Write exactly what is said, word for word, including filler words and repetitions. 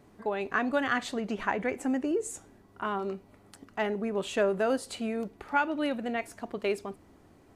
Going, I'm going to actually dehydrate some of these, um, and we will show those to you probably over the next couple days. Once